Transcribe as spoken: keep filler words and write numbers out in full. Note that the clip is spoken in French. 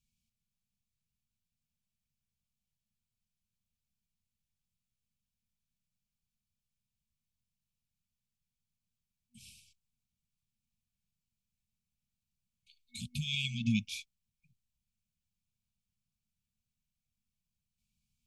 Katoa Modric.